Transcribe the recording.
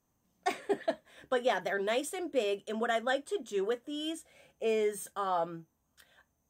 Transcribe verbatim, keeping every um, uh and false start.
But yeah, they're nice and big. And what I like to do with these is, um,